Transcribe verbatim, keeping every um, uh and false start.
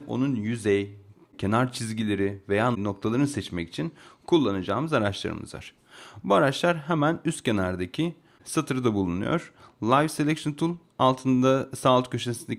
onun yüzey, kenar çizgileri veya noktalarını seçmek için kullanacağımız araçlarımız var. Bu araçlar hemen üst kenardaki satırda bulunuyor. Live Selection Tool altında sağ alt köşesindeki